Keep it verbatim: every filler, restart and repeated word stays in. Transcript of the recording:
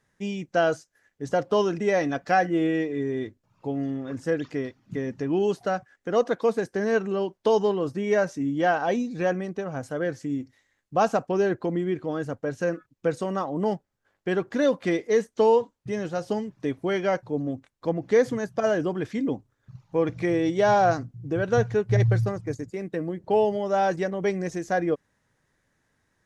citas, estar todo el día en la calle eh, con el ser que, que te gusta, pero otra cosa es tenerlo todos los días y ya ahí realmente vas a saber si vas a poder convivir con esa perse- persona o no. Pero creo que esto, tienes razón, te juega como, como que es una espada de doble filo, porque ya de verdad creo que hay personas que se sienten muy cómodas, ya no ven necesario